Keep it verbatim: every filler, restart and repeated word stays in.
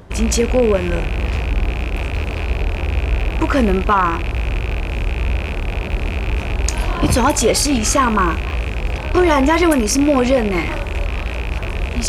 已经接过吻了，不可能吧？你总要解释一下嘛，不然人家认为你是默认呢。你